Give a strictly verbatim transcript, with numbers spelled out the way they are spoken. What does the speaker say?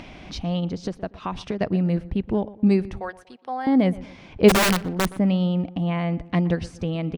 change. It's just the posture that we move people, move towards people in is, is one of listening and understanding.